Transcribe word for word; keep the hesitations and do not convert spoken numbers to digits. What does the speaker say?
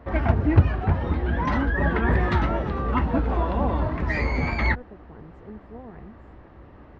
in Florence,